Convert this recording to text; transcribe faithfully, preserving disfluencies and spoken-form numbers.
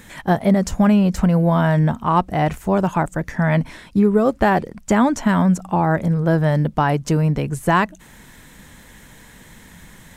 Uh, in a twenty twenty-one op-ed for the Hartford Courant, you wrote that downtowns are enlivened by doing the exact